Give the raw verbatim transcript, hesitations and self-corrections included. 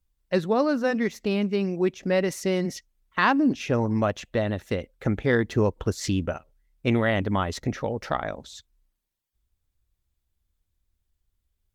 as well as understanding which medicines haven't shown much benefit compared to a placebo in randomized controlled trials.